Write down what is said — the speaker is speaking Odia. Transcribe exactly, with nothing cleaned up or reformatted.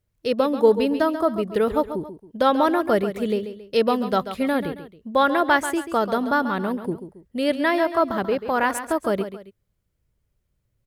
ଏବଂ ଗୋବିନ୍ଦଙ୍କ ବିଦ୍ରୋହକୁ ଦମନ କରିଥିଲେ ଏବଂ ଦକ୍ଷିଣରେ ବନବାସୀ କଦମ୍ବାମାନଙ୍କୁ ନିର୍ଣ୍ଣାୟକ ଭାବେ ପରାସ୍ତ କରି